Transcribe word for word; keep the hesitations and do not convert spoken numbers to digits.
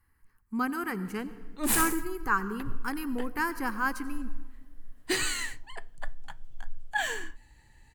મનોરંજન, ચઢની તાલીમ અને મોટા જહાજની